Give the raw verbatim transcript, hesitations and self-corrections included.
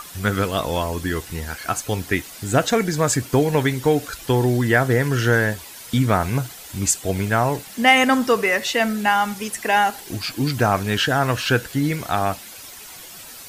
Sme veľa o audioknihách, aspoň ty. Začali by sme asi tou novinkou, ktorú ja viem, že Ivan mi spomínal. Nejenom tobě, všem nám víckrát. Už, už dávnejšie, áno, všetkým a